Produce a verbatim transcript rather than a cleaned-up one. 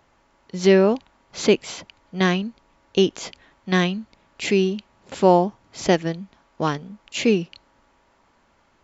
Zero six nine eight nine three four seven one three